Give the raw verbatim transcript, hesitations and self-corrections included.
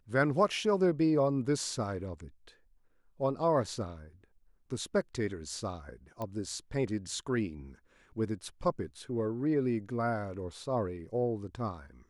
Then what shall there be on this side of it? On our side, the spectator's side of this painted screen, with its puppets who are really glad or sorry all the time.